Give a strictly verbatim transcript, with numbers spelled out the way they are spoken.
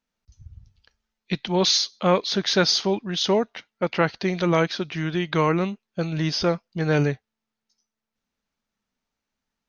It was a successful resort, attracting the likes of Judy Garland and Liza Minnelli.